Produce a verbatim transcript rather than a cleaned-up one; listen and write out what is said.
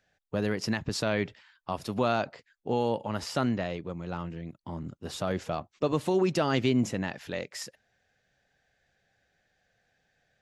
whether it's an episode after work or on a Sunday when we're lounging on the sofa. But before we dive into Netflix,